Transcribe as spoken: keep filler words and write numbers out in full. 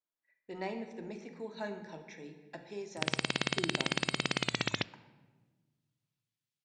The name of the mythical home country appears as Uva.